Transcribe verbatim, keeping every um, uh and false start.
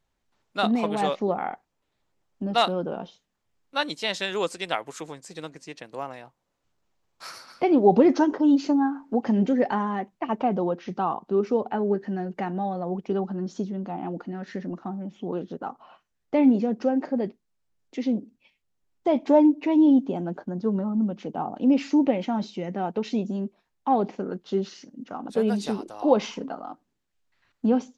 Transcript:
那内外好比说，妇儿，那所那有都要学。那你健身如果自己哪儿不舒服，你自己就能给自己诊断了呀。但你我不是专科医生啊，我可能就是啊、大概的我知道，比如说哎我可能感冒了，我觉得我可能细菌感染，我肯定要吃什么抗生素，我也知道。但是你像专科的，就是你再专专业一点的，可能就没有那么知道了，因为书本上学的都是已经 out 了知识，你知道吗？都真的已经是过假的？时的了。你要